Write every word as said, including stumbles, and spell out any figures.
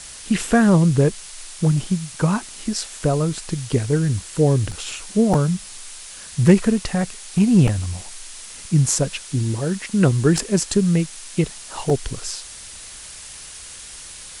he found that when he got his fellows together and formed a swarm, they could attack any animal in such large numbers as to make it helpless.